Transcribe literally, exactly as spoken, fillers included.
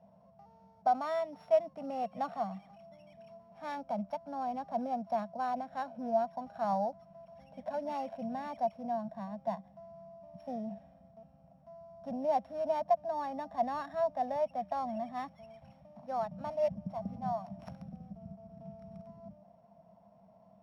ประมาณเซนติเมตรเนาะค่ะห่างกันจักหน่อยเนาะค่ะเนื่องจากว่านะคะหัวของเขาที่เขาใหญ่ขึ้นมาจากพี่น้องค่ะกะสิกินเนื้อที่เนี่ยจักหน่อยเนาะค่ะเนาะเฮากันเลยจะต้องนะคะหยอดเมล็ดจากพี่น้อง